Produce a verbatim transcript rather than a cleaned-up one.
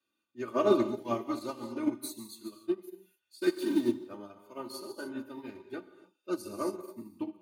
يغرى ذوك uɣerbaz aɣelnaw n tsenselkimt sakin yedda ɣer Fransa anita i ihegga taẓrawt n